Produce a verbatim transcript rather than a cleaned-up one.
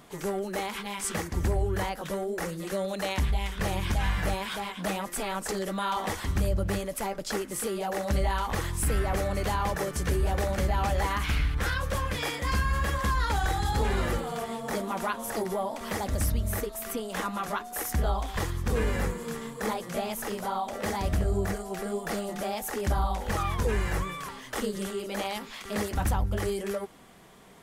Roll that, so you can roll like a boat when you're going down, down, down, down, downtown to the mall. Never been the type of chick to say I want it all. Say I want it all, but today I want it all. I, I want it all. Ooh, then my rocks go off like a sweet sixteen. How my rocks flow. Ooh, like basketball, like blue, blue, blue, game basketball. Ooh, can you hear me now? And if I talk a little low.